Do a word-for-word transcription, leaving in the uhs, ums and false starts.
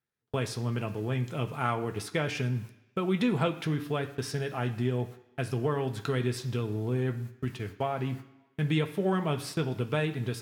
place a limit on the length of our discussion, but we do hope to reflect the Senate ideal as the world's greatest deliberative body and be a forum of civil debate and discussion